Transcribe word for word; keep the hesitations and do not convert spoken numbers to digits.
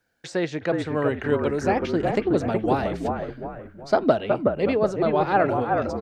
conversation comes from a recruit, but it was actually, I think it was my wife. Somebody. Maybe it wasn't my wife. I don't know who it was.